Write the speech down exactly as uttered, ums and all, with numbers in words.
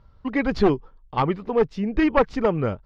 কেটেছো? আমি তো তোমায় চিনতেই পারছিলাম না!